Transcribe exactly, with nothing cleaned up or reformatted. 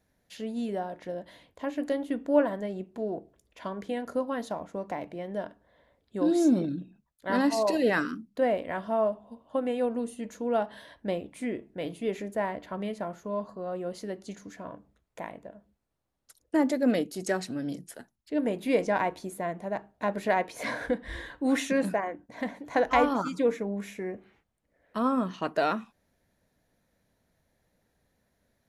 失忆的之类。它是根据波兰的一部长篇科幻小说改编的游戏。嗯，原来是这样。对，然后后面又陆续出了美剧，美剧也是在长篇小说和游戏的基础上改的。那这个美剧叫什么名字？这个美剧也叫 I P 三，它的啊不是 I P 三，巫师三，它的 I P 就是巫师。啊，好的。